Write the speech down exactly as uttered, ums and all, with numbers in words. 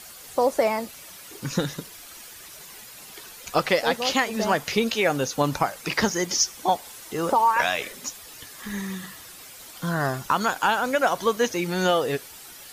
Full sand. Okay, There's I can't use sand. my pinky on this one part because it just won't do it Thought. right. Uh, I'm not. I, I'm gonna upload this even though it.